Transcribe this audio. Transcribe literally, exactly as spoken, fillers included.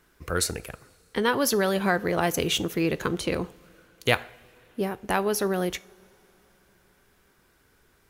person again. And that was a really hard realization for you to come to. Yeah. Yeah, that was a really tr-